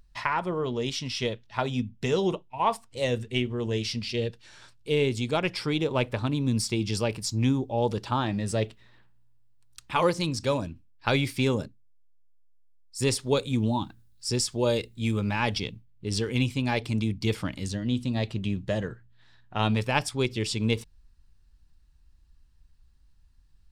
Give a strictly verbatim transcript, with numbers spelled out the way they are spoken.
have a relationship, how you build off of a relationship is you got to treat it like the honeymoon stage is like it's new all the time. Is like, how are things going? How are you feeling? Is this what you want? Is this what you imagine? Is there anything I can do different? Is there anything I could do better? Um, if that's with your significant